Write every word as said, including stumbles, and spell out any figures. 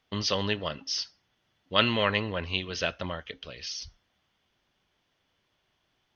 only once, one morning when he was at the marketplace.